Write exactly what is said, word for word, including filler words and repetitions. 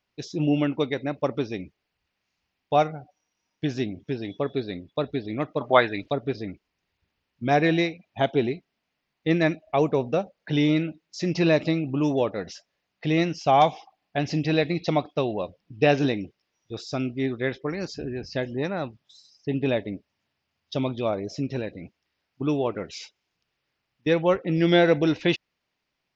इस मूवमेंट को कहते हैं परपिजिंग, परपिजिंग, पिजिंग, परपिजिंग, परपिजिंग, not परपॉइजिंग, परपिजिंग. Merrily, happily, in and out of the clean, scintillating blue waters. Clean, साफ and scintillating, चमकता हुआ. Dazzling, जो सन की रेड्स पड़ रही है, सेट है ना, scintillating, चमक जो आ रही है, scintillating. Blue waters. There were innumerable fish.